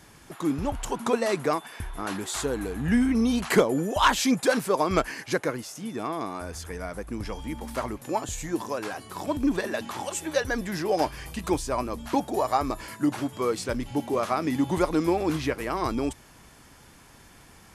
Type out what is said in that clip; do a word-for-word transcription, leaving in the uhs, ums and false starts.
Que notre collègue, hein, hein, le seul, l'unique Washington Forum, Jacques Aristide, hein, serait là avec nous aujourd'hui pour faire le point sur la grande nouvelle, la grosse nouvelle même du jour, qui concerne Boko Haram, le groupe islamique Boko Haram, et le gouvernement nigérien annonce